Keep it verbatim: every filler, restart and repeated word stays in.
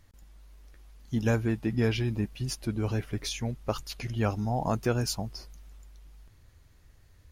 Il avait dégagé des pistes de réflexion particulièrement intéressantes.